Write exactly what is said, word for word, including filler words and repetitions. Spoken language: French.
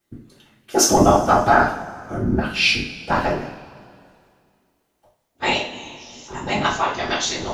Qu'est-ce qu'on entend par un marché parallèle? Ben, c'est la même affaire qu'un marché noir.